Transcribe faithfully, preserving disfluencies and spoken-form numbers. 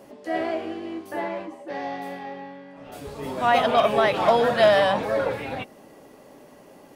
Quite a lot of like older